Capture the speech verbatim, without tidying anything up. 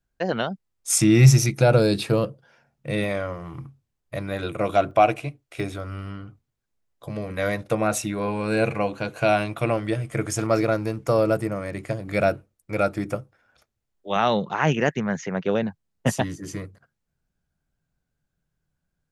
Eso, ¿no? Sí, sí, sí, claro. De hecho, em, en el Rock al Parque, que es un, como un evento masivo de rock acá en Colombia, y creo que es el más grande en toda Latinoamérica, gra- gratuito. Wow. Ay, gratis, más encima, qué bueno. Sí, sí, sí.